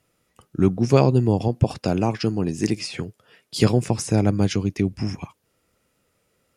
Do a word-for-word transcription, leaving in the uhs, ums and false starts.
Le gouvernement remporta largement les élections, qui renforcèrent la majorité au pouvoir.